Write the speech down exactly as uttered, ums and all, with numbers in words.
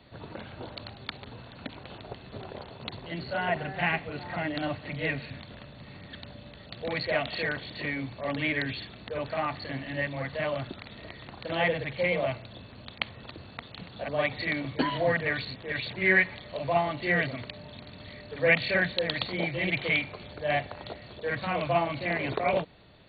Inside, the pack was kind enough to give Boy Scout shirts to our leaders, Bill Cox and, and Ed Martella. Tonight at the Kayla, I'd like to reward their, their spirit of volunteerism. The red shirts they received indicate that their time of volunteering is probably